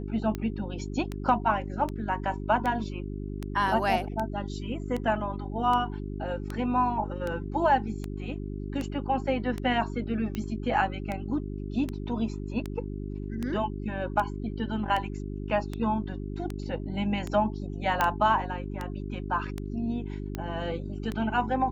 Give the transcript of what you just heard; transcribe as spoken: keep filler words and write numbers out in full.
de plus en plus touristiques, comme par exemple la Casbah d'Alger. Ah La ouais. Casbah d'Alger, c'est un endroit euh, vraiment euh, beau à visiter. Ce que je te conseille de faire, c'est de le visiter avec un goût- guide touristique. Mhm. Donc, euh, parce qu'il te donnera l'explication de toutes les maisons qu'il y a là-bas. Elle a été habitée par qui. Euh, il te donnera vraiment